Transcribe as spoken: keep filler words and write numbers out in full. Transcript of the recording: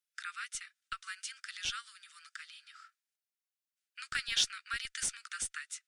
кровати, а блондинка лежала у него на коленях. Ну, конечно, Мари ты смог достать.